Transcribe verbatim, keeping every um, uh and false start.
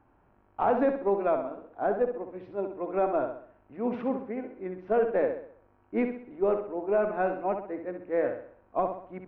As a programmer, as a professional programmer, you should feel insulted if your program has not taken care of keeping